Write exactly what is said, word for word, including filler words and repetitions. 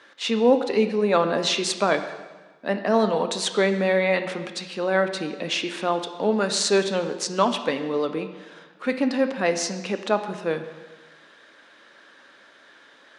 She walked eagerly on as she spoke, and Eleanor, to screen Marianne from particularity, as she felt almost certain of its not being Willoughby, quickened her pace and kept up with her.